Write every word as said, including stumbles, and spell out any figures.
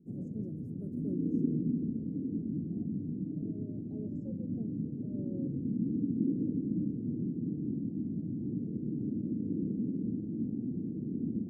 Franchement, j'arrive pas trop à imaginer. Euh, alors, ça dépend. Euh...